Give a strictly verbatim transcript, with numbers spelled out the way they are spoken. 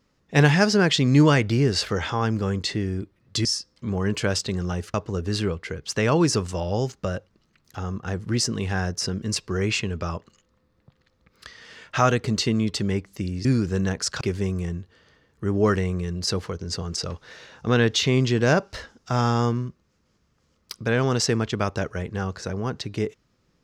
And I have some actually new ideas for how I'm going to do more interesting in life couple of Israel trips. They always evolve, but um, I've recently had some inspiration about how to continue to make these do the next giving and rewarding and so forth and so on. So I'm going to change it up, um, but I don't want to say much about that right now because I want to get